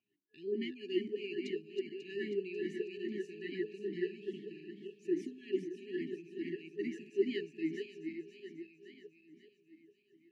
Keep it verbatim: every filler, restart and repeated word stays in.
A una violenta hecho registrada en universidades de todo México se suman los treinta y tres expedientes.